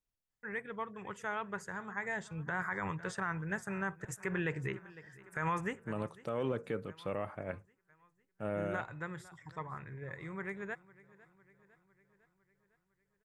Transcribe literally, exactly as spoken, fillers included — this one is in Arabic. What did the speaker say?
الرجل برضو ما قلتش غلط، بس اهم حاجه عشان ده حاجه منتشره عند الناس انها بتسكيب الليج دي. فاهم قصدي؟ ما انا كنت اقول لك كده بصراحة يعني. آه لا ده مش صح طبعا. يوم الرجل ده